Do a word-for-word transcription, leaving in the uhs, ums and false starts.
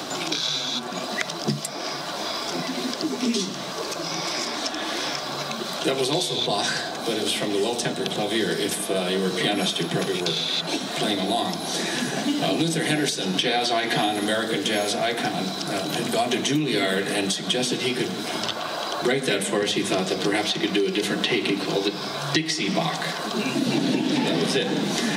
That was also Bach, but it was from the Well-Tempered Clavier. If uh, you were a pianist, you probably were playing along. Uh, Luther Henderson, jazz icon, American jazz icon, uh, had gone to Juilliard and suggested he could write that for us. He thought that perhaps he could do a different take. He called it Dixie Bach. That was it.